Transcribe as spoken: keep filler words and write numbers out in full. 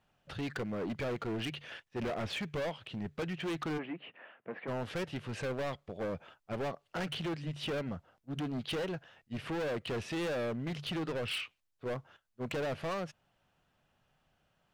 comme euh, hyper écologique, c'est le, un support qui n'est pas du tout écologique, parce qu'en fait, il faut savoir, pour euh, avoir un kilo de lithium ou de nickel, il faut euh, casser euh, mille kilos de roche, tu vois. Donc à la fin,